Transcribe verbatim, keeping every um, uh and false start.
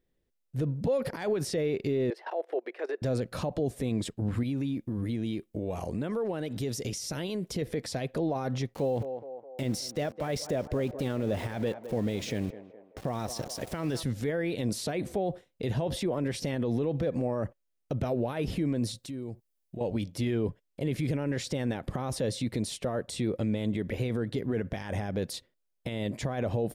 The book, I would say, is helpful because it does a couple things really, really well. Number one, it gives a scientific, psychological, and step-by-step breakdown of the habit formation process. I found this very insightful. It helps you understand a little bit more about why humans do what we do. And if you can understand that process, you can start to amend your behavior, get rid of bad habits, and try to hope